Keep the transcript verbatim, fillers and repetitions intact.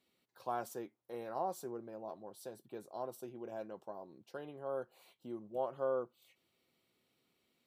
classic, and honestly would have made a lot more sense, because honestly he would have had no problem training her. He would want her